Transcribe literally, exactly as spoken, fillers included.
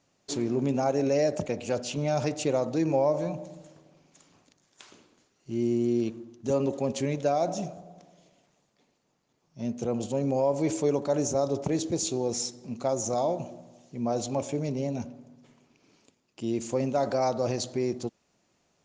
luminária elétrica que já tinha retirado do imóvel e, dando continuidade, entramos no imóvel e foi localizado três pessoas, um casal e mais uma feminina, que foi indagado a respeito